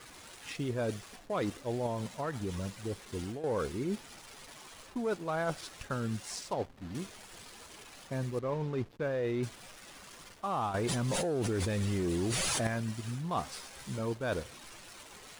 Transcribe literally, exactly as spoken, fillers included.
she had quite a long argument with the Lory, who at last turned sulky and would only say, "I am older than you and must know better."